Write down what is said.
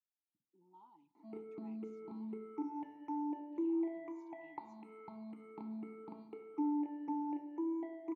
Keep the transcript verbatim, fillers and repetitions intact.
Life drags life. The Alchemist answered.